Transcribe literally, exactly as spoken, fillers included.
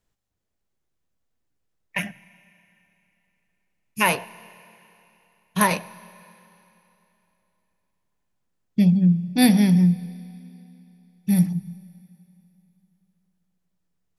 はい。はい。はい。うんうん。うんうんうん。うん